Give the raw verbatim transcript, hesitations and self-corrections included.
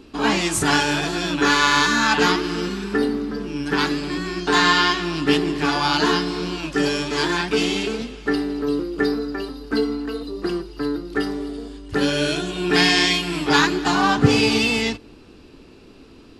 quay sợ mà đâm hành tan bên khảo lăng thường ký thường men vạn to thiết